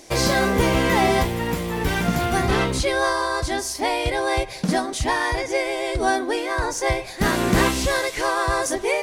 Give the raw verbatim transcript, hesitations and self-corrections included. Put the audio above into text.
Why don't you all just fade away? Don't try to dig what we all say. I'm not trying to cause a big